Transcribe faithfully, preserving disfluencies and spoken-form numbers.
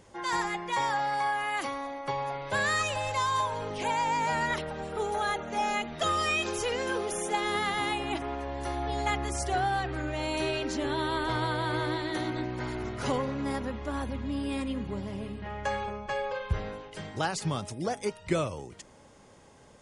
Bothered me anyway. Last month, Let It Go